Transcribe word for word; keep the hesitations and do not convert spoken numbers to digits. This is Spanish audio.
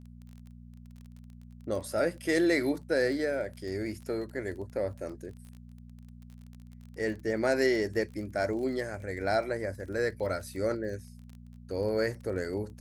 No, ¿sabes qué le gusta a ella? Que he visto yo que le gusta bastante. El tema de, de pintar uñas, arreglarlas y hacerle decoraciones. Todo esto le gusta.